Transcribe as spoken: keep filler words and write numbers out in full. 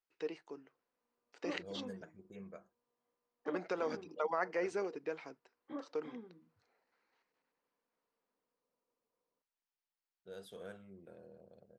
التاريخ كله، في تاريخ اللي هو من البشريه. الناحيتين بقى. طب انت لو هت... لو معاك جايزه وهتديها لحد تختار مين؟ ده سؤال آه،